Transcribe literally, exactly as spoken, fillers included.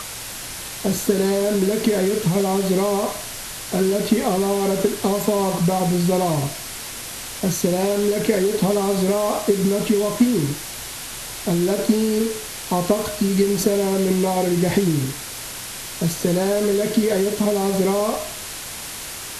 السلام لك أيتها العذراء التي أنارت الآفاق بعد الظلام. السلام لك أيتها العذراء ابنة وقيم التي عتقت جنسنا من نار الجحيم. السلام لك أيتها العذراء